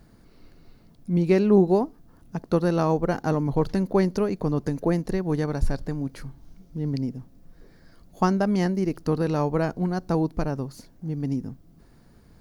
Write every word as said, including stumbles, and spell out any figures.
Miguel Lugo, actor de la obra A lo mejor te encuentro y cuando te encuentre voy a abrazarte mucho. Bienvenido. Juan Damián, director de la obra Un ataúd para dos. Bienvenido.